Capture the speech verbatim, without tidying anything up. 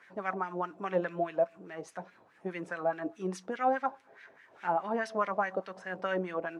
ja varmaan monille muille meistä hyvin sellainen inspiroiva ohjausvuorovaikutuksen ja toimijuuden